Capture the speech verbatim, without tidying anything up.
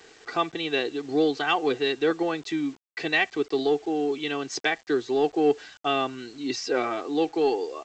company that rolls out with it, they're going to connect with the local, you know, inspectors, local, um, uh, local